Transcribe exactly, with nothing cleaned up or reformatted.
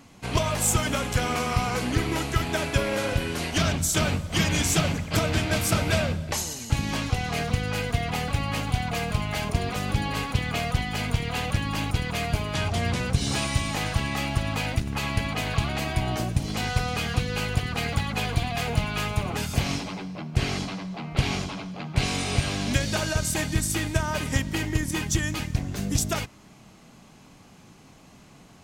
Laf söylerken yumruk göklerde, yensen yenilsen kalbim hep sende. Ne derlerse desinler hepimiz için hiç tak